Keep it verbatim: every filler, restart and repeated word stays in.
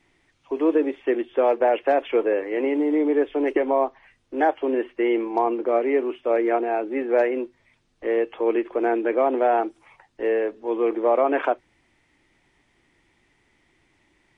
حدود بیست تا بیست و چهار درصد شده. یعنی این میرسونه که ما نتونستیم ماندگاری روستاییان عزیز و این تولید کنندگان و بزرگواران خط